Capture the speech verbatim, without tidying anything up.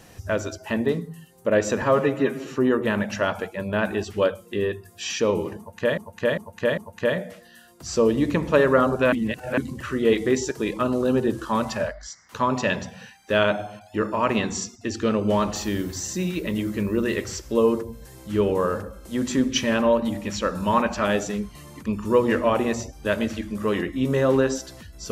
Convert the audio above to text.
as it's pending. But I said, how to get free organic traffic, and that is what it showed. Okay, okay, okay, okay. So you can play around with that. You can create basically unlimited context, content that your audience is going to want to see, and you can really explode your YouTube channel. You can start monetizing. You can grow your audience. That means you can grow your email list. So